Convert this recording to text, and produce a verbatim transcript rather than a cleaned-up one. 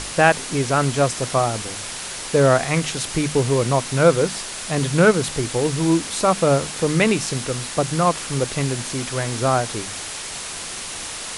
That is unjustifiable. There are anxious people who are not nervous, and nervous people who suffer from many symptoms but not from the tendency to anxiety.